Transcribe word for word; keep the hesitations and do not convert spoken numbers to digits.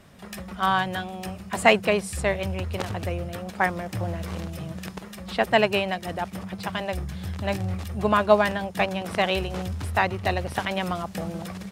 uh, ng, aside kay Sir Enrique Nakadayo na yung farmer po natin ngayon. Siya talaga yung nag-adapt at saka nag, nag, gumagawa ng kanyang sariling study talaga sa kanyang mga puno.